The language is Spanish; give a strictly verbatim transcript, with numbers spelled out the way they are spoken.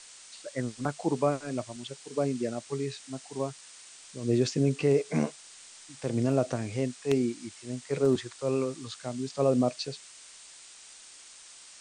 en una curva, en la famosa curva de Indianápolis, una curva donde ellos tienen que, terminan la tangente y, y tienen que reducir todos los, los cambios, todas las marchas.